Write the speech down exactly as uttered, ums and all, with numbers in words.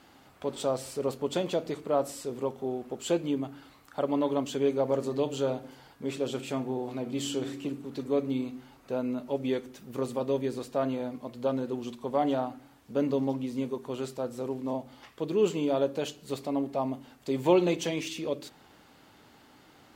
podczas rozpoczęcia tych prac w roku poprzednim. Harmonogram przebiega bardzo dobrze. Myślę, że w ciągu najbliższych kilku tygodni ten obiekt w Rozwadowie zostanie oddany do użytkowania. Będą mogli z niego korzystać zarówno podróżni, ale też zostaną tam w tej wolnej części od